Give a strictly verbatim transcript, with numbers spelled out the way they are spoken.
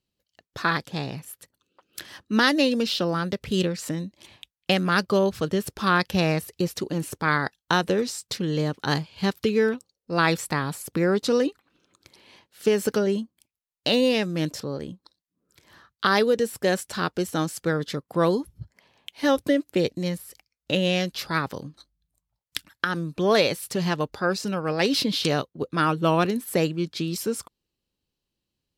podcast. My name is Shalonda Peterson, and my goal for this podcast is to inspire others to live a healthier lifestyle spiritually, physically, and mentally. I will discuss topics on spiritual growth, health and fitness, and travel. I'm blessed to have a personal relationship with my Lord and Savior, Jesus Christ.